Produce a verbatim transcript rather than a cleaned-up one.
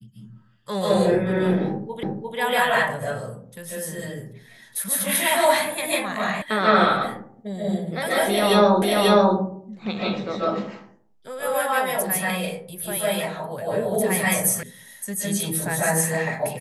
嗯，我比我比较懒得，就是出去外面买。嗯嗯，但是你有你有，嘿，你说，因为外面午餐也一份也好贵，我午餐也吃自己煮算是还 OK。